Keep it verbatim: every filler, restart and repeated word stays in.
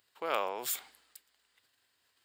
twelve